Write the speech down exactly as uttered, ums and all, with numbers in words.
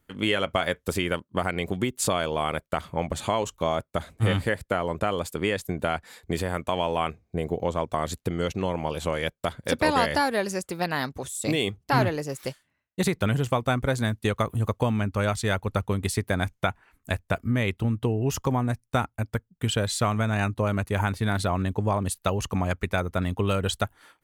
vieläpä, että siitä vähän niin kuin vitsaillaan, että onpas hauskaa, että he, he, täällä on tällaista viestintää, niin sehän tavallaan niin kuin osaltaan sitten myös normalisoi, että se et, pelaa okei. täydellisesti Venäjän pussiin. Niin. Täydellisesti. Mm. Ja sitten on Yhdysvaltain presidentti, joka, joka kommentoi asiaa kutakuinkin siten, että, että me ei tuntuu uskovan, että, että kyseessä on Venäjän toimet ja hän sinänsä on niin kuin valmis sitä uskomaan ja pitää tätä niin kuin löydöstä